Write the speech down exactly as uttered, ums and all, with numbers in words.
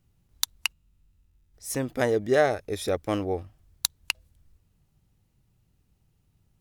Senpanybea a esuapɔn wɔ.